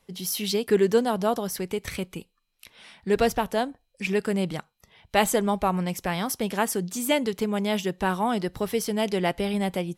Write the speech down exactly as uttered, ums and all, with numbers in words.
du sujet que le donneur d'ordre souhaitait traiter. Le postpartum, je le connais bien. Pas seulement par mon expérience, mais grâce aux dizaines de témoignages de parents et de professionnels de la périnatalité